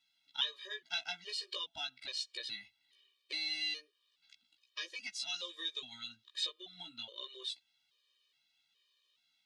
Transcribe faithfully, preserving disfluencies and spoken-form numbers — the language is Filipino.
I've heard, I've listened to a podcast kasi, and I think it's all over the world. Sa buong mundo, almost